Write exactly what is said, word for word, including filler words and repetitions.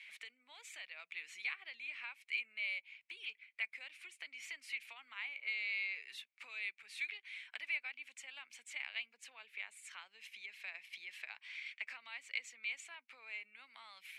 den modsatte oplevelse. Jeg har da lige haft en øh, bil, der kørte fuldstændig sindssygt foran mig øh, på, øh, på cykel, og det vil jeg godt lige fortælle om, så tag og ring på tooghalvfjerds tredive fireogfyrre fireogfyrre. Der kommer også sms'er på øh, nummeret